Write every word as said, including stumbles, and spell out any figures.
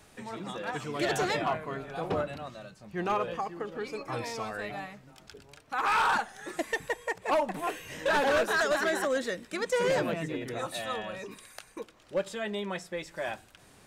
Give it to him! Popcorn. I went in on that at some point. You're not a popcorn person? I'm sorry. Ah! Oh, that was, that was my solution. Give it to him! You'll still win. What should I name my spacecraft?